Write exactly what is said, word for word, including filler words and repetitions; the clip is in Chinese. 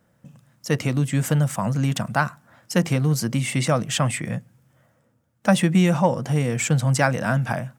在铁路局分的房子里长大，在铁路子弟学校里上学。大学毕业后，他也顺从家里的安排，